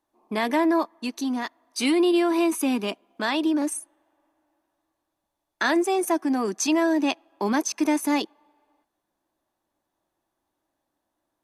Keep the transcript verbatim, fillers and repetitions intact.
長野行きがじゅうに両編成で参ります。安全柵の内側でお待ちください。